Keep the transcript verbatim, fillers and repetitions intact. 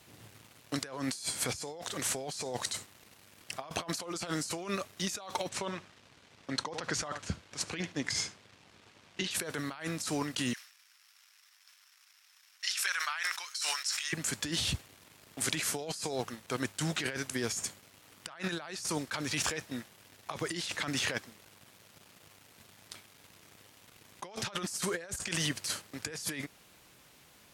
und der uns versorgt und vorsorgt. Abraham sollte seinen Sohn Isaak opfern und Gott hat gesagt, das bringt nichts. Ich werde meinen Sohn geben. Ich werde meinen Sohn geben für dich und für dich vorsorgen, damit du gerettet wirst. Deine Leistung kann dich nicht retten, aber ich kann dich retten. Gott hat uns zuerst geliebt und deswegen